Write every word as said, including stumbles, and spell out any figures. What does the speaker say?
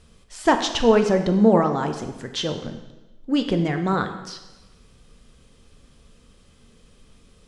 Such toys are demoralizing for children, weaken their minds.